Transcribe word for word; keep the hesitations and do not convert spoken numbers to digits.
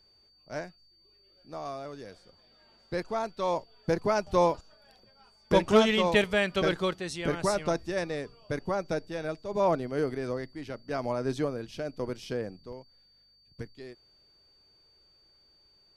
Eh? No, l'avevo chiesto. Per quanto... Per quanto Concludi per quanto, l'intervento per, per cortesia, per Massimo. Quanto attiene, per quanto attiene al toponimo, io credo che qui abbiamo l'adesione del cento per cento, perché